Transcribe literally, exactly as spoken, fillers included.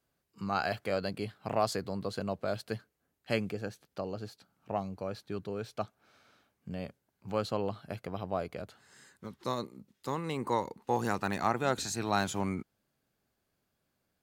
mä ehkä jotenkin rasitun tosi nopeasti henkisesti tollasista rankoista jutuista, niin voisi olla ehkä vähän vaikeat. No ton, ton niinku pohjalta, niin arvioiko se sillain sun